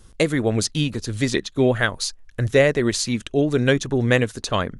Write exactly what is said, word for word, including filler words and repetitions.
Everyone was eager to visit Gore House, and there they received all the notable men of the time.